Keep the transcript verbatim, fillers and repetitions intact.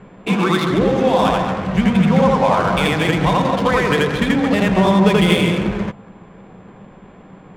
Reach worldwide. Do your part and make public transit to and from the game.